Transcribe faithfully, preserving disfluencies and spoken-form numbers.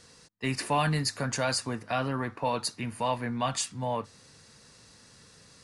These findings contrast with other reports involving much more.